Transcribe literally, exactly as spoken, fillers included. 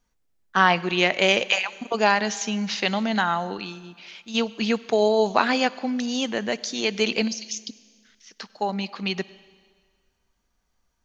Ai, guria, é, é um lugar assim fenomenal e, e, o, e o povo, ai, a comida daqui é dele. Eu não sei se tu, se tu come comida.